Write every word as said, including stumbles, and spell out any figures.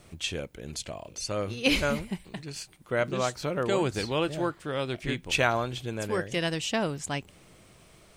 chip installed. So, yeah. you know, just grab the like soda. Go with it. Well, it's yeah. worked for other people. You're challenged in that it's area. Worked at other shows, like